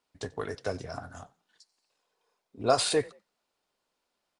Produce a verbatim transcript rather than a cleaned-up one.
quella italiana. La seconda